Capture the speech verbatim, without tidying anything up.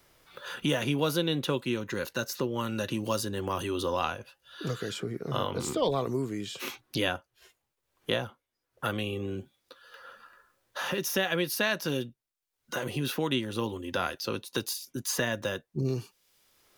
Yeah, he wasn't in Tokyo Drift. That's the one that he wasn't in while he was alive. Okay, so he, uh, um, that's still a lot of movies. Yeah, yeah. I mean, it's sad. I mean, it's sad to. I mean, he was forty years old when he died, so it's that's it's sad that mm.